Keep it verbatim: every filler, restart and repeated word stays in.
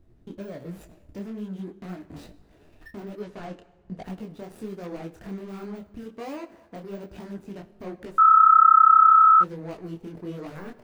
he is doesn't mean you aren't. And it was like, I could just see the lights coming on with people. Like we have a tendency to focus on what we think we lack